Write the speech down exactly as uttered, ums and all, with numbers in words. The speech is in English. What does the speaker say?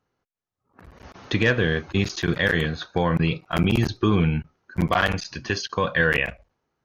Together, these two areas form the Ames-Boone Combined Statistical Area.